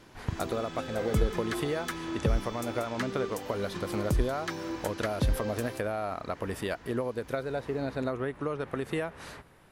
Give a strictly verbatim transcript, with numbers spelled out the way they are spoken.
a toda la página web de policía y te va informando en cada momento de cuál es la situación de la ciudad, otras informaciones que da la policía. Y luego detrás de las sirenas en los vehículos de policía